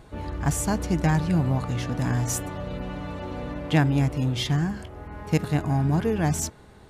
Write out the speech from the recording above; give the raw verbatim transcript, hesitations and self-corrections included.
از سطح دریا واقع شده است. جمعیت این شهر طبق آمار رسمی